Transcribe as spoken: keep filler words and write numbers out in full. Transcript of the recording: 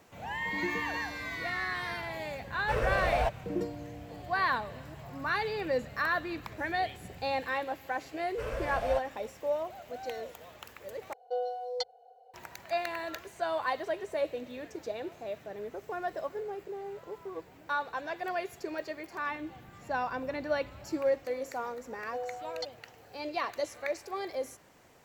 Yay! All right. Wow. My name is Abby Primitz, and I'm a freshman here at Wheeler High School, which is really fun. And so I'd just like to say thank you to J M K for letting me perform at the open mic night. Um, I'm not going to waste too much of your time, so I'm going to do like two or three songs max. And yeah, this first one is